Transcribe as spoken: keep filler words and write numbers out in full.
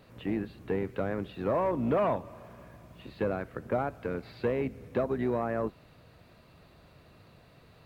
Gee, this is Dave Diamond. She said, oh, no. She said, I forgot to say W I L